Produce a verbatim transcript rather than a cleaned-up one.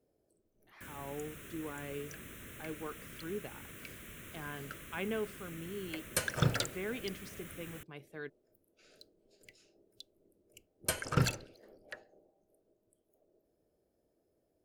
how do I I work through that? And I know for me, a very interesting thing with my third.